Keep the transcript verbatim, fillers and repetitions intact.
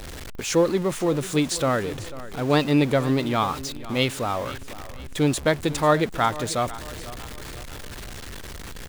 But shortly before the fleet started, I went in the government yacht, Mayflower, to inspect the target practice off